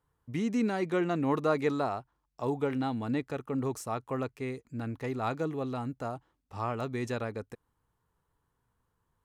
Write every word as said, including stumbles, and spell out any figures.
ಬೀದಿ ನಾಯಿಗಳ್ನ ನೋಡ್ದಾಗೆಲ್ಲ ಅವುಗಳ್ನ ಮನೆಗ್ ಕರ್ಕೊಂಡ್ಹೋಗ್ ಸಾಕ್ಕೊಳಕ್ಕೆ ನನ್ ಕೈಲಾಗಲ್ವಲ ಅಂತ ಭಾಳ ಬೇಜಾರಾಗತ್ತೆ.